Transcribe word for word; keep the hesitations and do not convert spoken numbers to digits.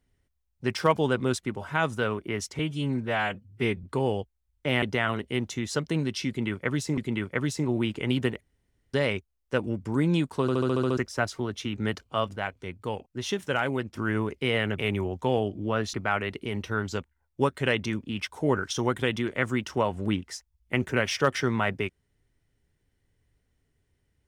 The trouble that most people have, though, is taking that big goal and down into something that you can do every single, you can do every single week and even day that will bring you closer to the successful achievement of that big goal. The shift that I went through in an annual goal was about it in terms of what could I do each quarter? So what could I do every twelve weeks? And could I structure my big